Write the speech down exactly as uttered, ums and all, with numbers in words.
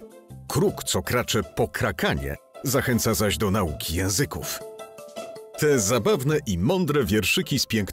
Kruk, co kracze po krakanie, zachęca zaś do nauki języków. Te zabawne i mądre wierszyki z piękności